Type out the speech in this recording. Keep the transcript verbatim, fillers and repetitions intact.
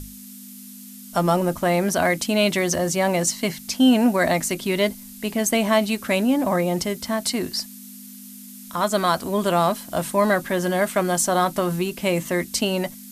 Among the claims are teenagers as young as fifteen were executed because they had Ukrainian-oriented tattoos. Azamat Uldurov, a former prisoner from the Saratov V K thirteen,